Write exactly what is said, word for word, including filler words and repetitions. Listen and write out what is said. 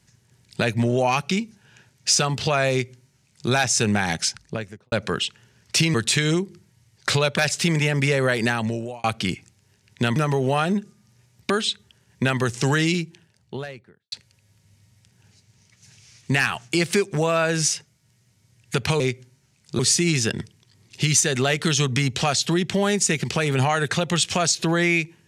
like Milwaukee. Some play less than max, like the Clippers. Team number two, Clip, best team in the N B A right now, Milwaukee. Number, number one, Clippers. Number three, Lakers. Now, if it was the postseason, he said Lakers would be plus three points. They can play even harder. Clippers plus three.